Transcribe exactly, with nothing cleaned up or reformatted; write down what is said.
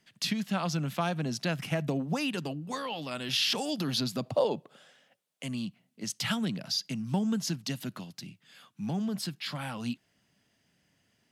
two thousand five and his death had the weight of the world on his shoulders as the Pope. And he is telling us in moments of difficulty, moments of trial, he